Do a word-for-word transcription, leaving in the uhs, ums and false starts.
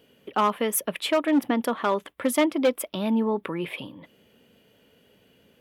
The Office of Children's Mental Health presented its annual briefing.